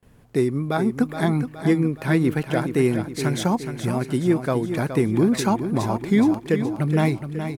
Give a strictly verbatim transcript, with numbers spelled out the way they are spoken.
Tiệm bán thức ăn, nhưng thay vì phải trả tiền săn shop thì họ chỉ yêu cầu trả tiền mướn shop mà họ thiếu trên một năm nay.